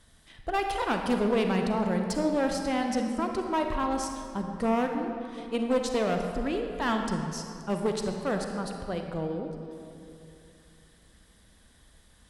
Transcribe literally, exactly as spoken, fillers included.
But I cannot give away my daughter until there stands in front of my palace a garden in which there are three fountains, of which the first must play gold,